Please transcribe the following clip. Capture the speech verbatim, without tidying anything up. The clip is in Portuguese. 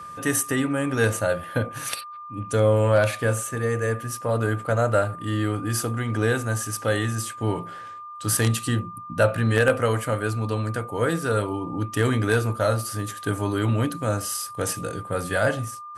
Testei o meu inglês, sabe? Então, acho que essa seria a ideia principal de eu ir pro Canadá. E, o- e sobre o inglês nesses países, tipo, tu sente que da primeira pra última vez mudou muita coisa? O, o teu inglês, no caso, tu sente que tu evoluiu muito com as, com as, cida- com as viagens?